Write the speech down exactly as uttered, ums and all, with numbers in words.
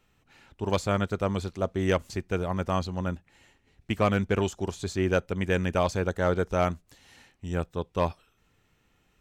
turvasäännöt ja tämmöiset läpi, ja sitten annetaan semmoinen pikainen peruskurssi siitä, että miten niitä aseita käytetään. Ja tota,